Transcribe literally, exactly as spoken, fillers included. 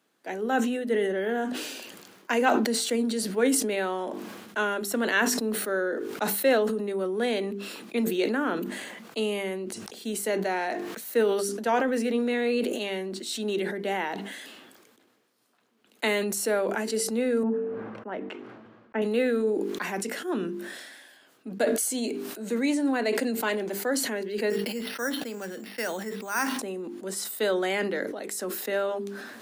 I love you, da da da da. I got the strangest voicemail, um, someone asking for a Phil who knew a Lynn in Vietnam. And he said that Phil's daughter was getting married and she needed her dad. And so I just knew, like, I knew I had to come. But see, the reason why they couldn't find him the first time is because his first name wasn't Phil. His last name was Philander. Like, so Phil